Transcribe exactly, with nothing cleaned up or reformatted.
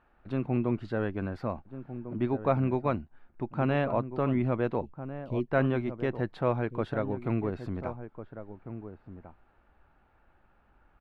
공동기자회견에서 미국과 한국은 북한의 어떤 위협에도 결단력 있게 대처할 것이라고 경고했습니다.